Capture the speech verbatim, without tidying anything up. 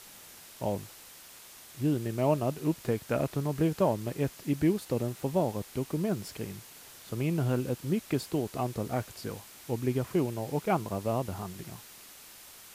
av juni månad upptäckte att hon har blivit av med ett i bostaden förvarat dokumentskrin som innehöll ett mycket stort antal aktier, obligationer och andra värdehandlingar.